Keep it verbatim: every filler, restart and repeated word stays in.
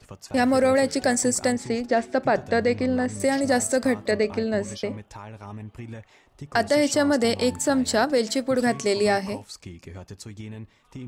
या मुरवड्याची कन्सिस्टन्सी जास्त पातळ देखील नसते आणि जास्त घट्ट देखील नसते. आता ह्याच्यामध्ये एक चमचा वेलची पूड घातलेली आहे.